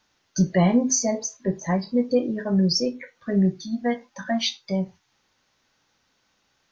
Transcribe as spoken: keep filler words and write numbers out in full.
Die Band selbst bezeichnete ihre Musik „primitive Trash Death“.